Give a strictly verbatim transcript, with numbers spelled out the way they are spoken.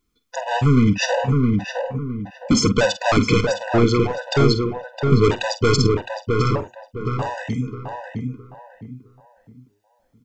Hmm, hmm, hmm. It's the best podcast. There's a, there's a, there's a, best of it, best of it, best of it.